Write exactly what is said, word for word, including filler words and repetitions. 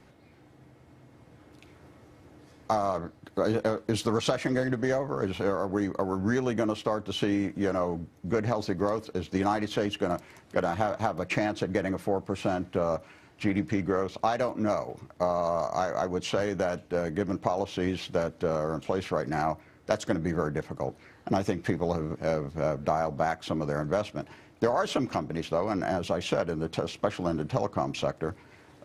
Uh, is the recession going to be over? Is, are we are we really going to start to see, you know, good, healthy growth? Is the United States going to going to have, have a chance at getting a four percent uh, G D P growth? I don't know. Uh, I, I would say that uh, given policies that uh, are in place right now, that's going to be very difficult. And I think people have, have, have dialed back some of their investment. There are some companies, though, and as I said, in the te especially in the telecom sector,